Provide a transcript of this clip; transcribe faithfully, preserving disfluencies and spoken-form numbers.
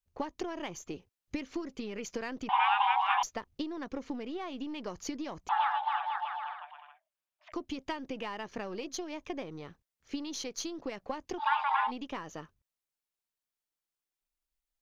Quattro arresti per furti in ristoranti in una profumeria ed in negozio di Otti. Scoppiettante gara fra Oleggio e Accademia. Finisce cinque a quattro di casa.